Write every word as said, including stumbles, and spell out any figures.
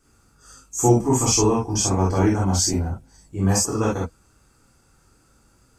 Fou professor del Conservatori de Messina i mestre de capella.